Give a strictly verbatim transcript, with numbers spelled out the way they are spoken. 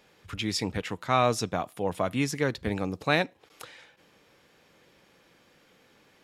producing petrol cars about four or five years ago, depending on the plant.